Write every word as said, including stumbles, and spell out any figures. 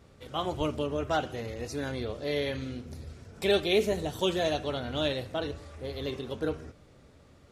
Vamos por, por, por parte, decía un amigo. Eh, creo que esa es la joya de la corona, ¿no? El Spark eh, eléctrico. Pero